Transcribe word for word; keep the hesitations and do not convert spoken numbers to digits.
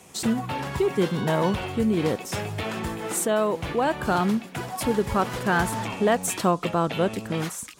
you didn't know you needed. So welcome to the podcast Let's Talk About Verticals.